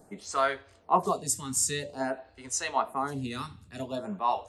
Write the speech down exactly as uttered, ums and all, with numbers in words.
So I've got this one set at, you can see my phone here, at eleven volt.